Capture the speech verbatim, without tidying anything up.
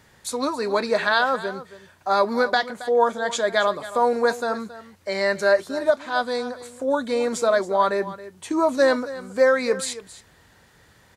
Absolutely, what do you have? And uh, we went back and forth, and actually I got on the phone with him, and uh, he ended up having four games that I wanted, two of them very obscure.